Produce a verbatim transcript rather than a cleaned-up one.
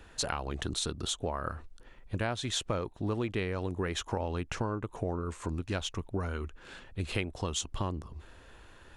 "It's Allington," said the squire. And as he spoke, Lily Dale and Grace Crawley turned a corner from the Guestwick road and came close upon them.